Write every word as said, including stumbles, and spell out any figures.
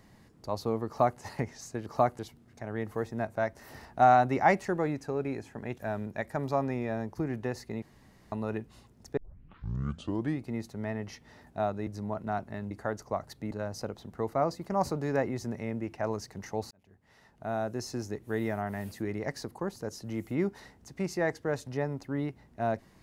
It's also overclocked. Digital clock, just kind of reinforcing that fact. Uh, the iTurbo utility is from, um, it comes on the uh, included disk, and you can download it. It's a utility you can use to manage uh, leads and whatnot, and the card's clock speed, uh, set up some profiles. You can also do that using the A M D Catalyst Control Center. Uh, this is the Radeon R nine two eighty X, of course. That's the G P U. It's a P C I Express Gen three uh,